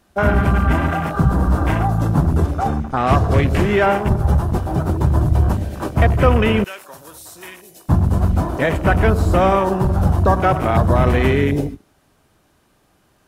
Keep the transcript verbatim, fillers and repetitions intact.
A poesia é tão linda como você. Esta canção toca pra valer.